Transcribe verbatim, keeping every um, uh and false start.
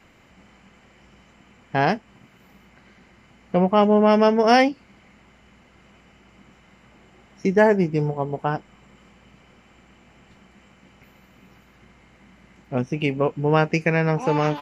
Ha? Kamukha mo mama mo ay? Si daddy di mo kamukha. O sige, bumati ka na lang sa mga